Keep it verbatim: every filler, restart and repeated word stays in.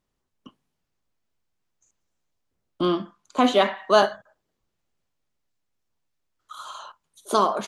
嗯，开始问。早